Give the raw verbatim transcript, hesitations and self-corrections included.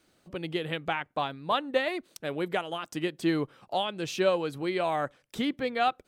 Hoping to get him back by Monday, and we've got a lot to get to on the show as we are keeping up